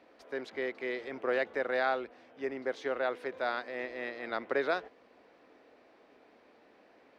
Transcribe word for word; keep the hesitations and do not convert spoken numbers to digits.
temps que, que en projecte real i en inversió real feta en, en l'empresa.